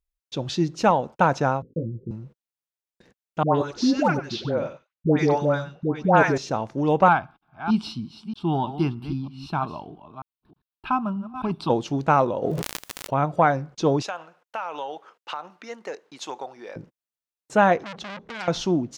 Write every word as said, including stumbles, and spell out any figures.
总是叫大家放心。到吃饭的时刻，外公们会带着小福楼拜一起坐电梯下楼。他们会走出大楼，缓缓走向大楼旁边的一座公园。在大树